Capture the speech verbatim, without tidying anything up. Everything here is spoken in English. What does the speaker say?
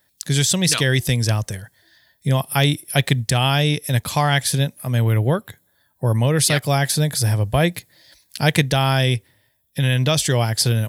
because there's so many no. scary things out there. You know, I, I could die in a car accident on my way to work or a motorcycle yep. accident because I have a bike. I could die in an industrial accident